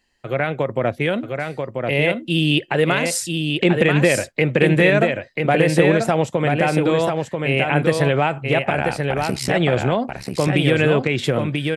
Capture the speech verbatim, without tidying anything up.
gran corporación, gran corporación eh, y además eh, y emprender, además, emprender, emprender, ¿vale? Según estamos comentando, vale, según estamos comentando eh, antes en el B A D, ya eh, para, antes en el B A D, para seis años, para, ¿no? Para seis con Beyond Education, ¿no? Con Beyond